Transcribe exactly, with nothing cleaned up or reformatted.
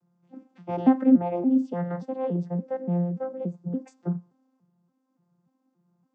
En la primera edición no se realizó el torneo de dobles mixto.